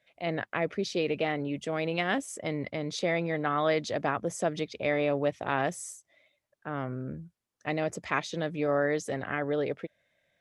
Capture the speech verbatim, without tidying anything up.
And I appreciate again you joining us and and sharing your knowledge about the subject area with us. Um, I know it's a passion of yours, and I really appreciate